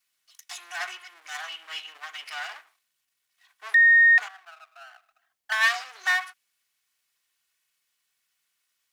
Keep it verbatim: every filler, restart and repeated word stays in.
and not even knowing where you want to go? Well, I love